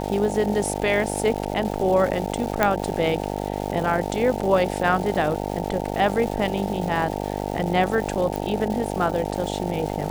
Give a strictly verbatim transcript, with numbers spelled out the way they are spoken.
He was in despair, sick and poor, and too proud to beg, and our dear boy found it out, and took every penny he had, and never told even his mother till she made him.